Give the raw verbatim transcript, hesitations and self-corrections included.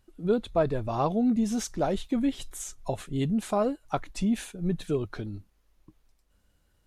wird bei der Wahrung dieses Gleichgewichts auf jeden Fall aktiv mitwirken.